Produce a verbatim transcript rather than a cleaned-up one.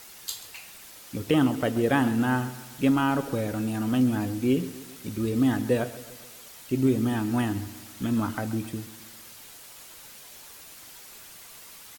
Lutino pa jirani na gimaro kwero niano me nywalgi i dwe me adek ki dwe me ang'wen me mwaka ducu.